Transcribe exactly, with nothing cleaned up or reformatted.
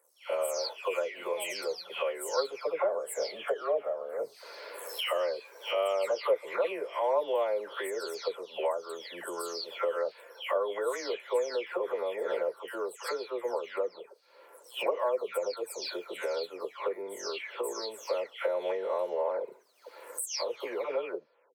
uh, so that you don't need us to tell you, or just set a timer. Yeah, you set your own timer, right? All right. Uh, next question. Many online creators, such as bloggers, YouTubers, et cetera, are wary of showing their children on the internet for fear of criticism or judgment. What are the benefits and disadvantages of putting your children slash family online? Honestly, you haven't edited